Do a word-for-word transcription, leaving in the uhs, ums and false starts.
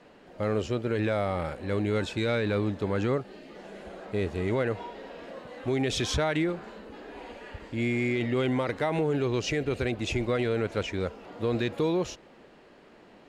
Para nosotros es la, la universidad del adulto mayor, este, y bueno, muy necesario, y lo enmarcamos en los doscientos treinta y cinco años de nuestra ciudad, donde todos